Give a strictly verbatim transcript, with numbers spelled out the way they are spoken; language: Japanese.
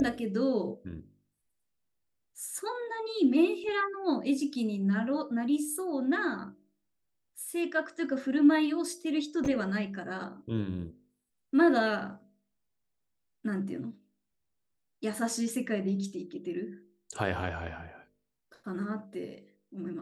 だけど、うん、そんなにメンヘラの餌食になろ、なりそうな性格というか振る舞いをしてる人ではないから、うん、まだなんていうの、優しい世界で生きていけてるはいはいはいはいかなって思います。